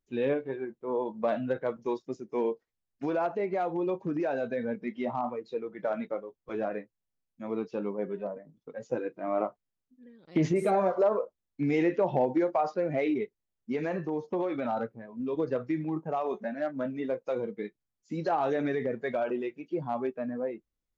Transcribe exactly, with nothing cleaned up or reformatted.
इसलिए फिर तो बंद रखा दोस्तों से तो बुलाते हैं क्या, वो लोग खुद ही आ जाते हैं घर पे कि हाँ भाई चलो गिटार निकालो बजा रहे हैं। मैं बोला चलो भाई बजा रहे हैं, तो ऐसा रहता है हमारा। किसी का नाइस। मतलब मेरे तो हॉबी और पास टाइम है ही है, ये मैंने दोस्तों को भी बना रखा है। उन लोगों को जब भी मूड खराब होता है ना या मन नहीं लगता घर पे, सीधा आ गया मेरे घर पे गाड़ी लेके कि हाँ भाई तने भाई